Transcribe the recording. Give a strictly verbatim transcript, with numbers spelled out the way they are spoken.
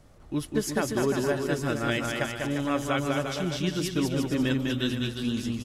Os pescadores artesanais que atuam nas águas atingidas pelo rompimento de dois mil e quinze